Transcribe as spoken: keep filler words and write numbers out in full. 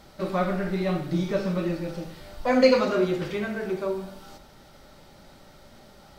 तो five hundred के लिए हम डी का सिंबल यूज करते हैं। एमडी का मतलब ये फिफ्टीन हंड्रेड लिखा हुआ है।